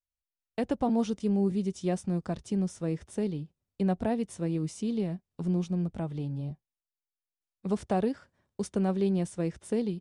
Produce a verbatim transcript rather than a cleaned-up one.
Это поможет ему увидеть ясную картину своих целей и направить свои усилия в нужном направлении. Во-вторых, установление своих целей